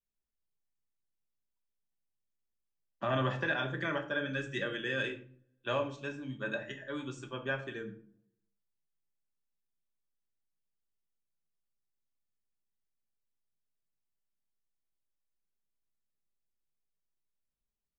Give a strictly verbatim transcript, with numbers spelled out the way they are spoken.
انا بحترم على فكره، انا بحترم الناس دي قوي، اللي هي ايه، اللي هو مش لازم يبقى دحيح قوي بس بقى بيعرف يلم.